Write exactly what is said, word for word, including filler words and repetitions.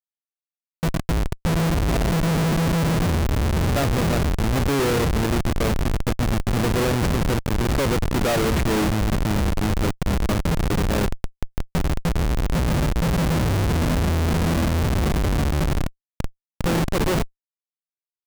Tak, no tak, no było, zadowolenie koncerty grupowe sprzedało się